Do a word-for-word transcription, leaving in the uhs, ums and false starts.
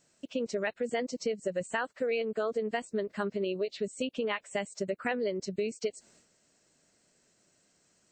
Speaking to representatives of a South Korean gold investment company which was seeking access to the Kremlin to boost its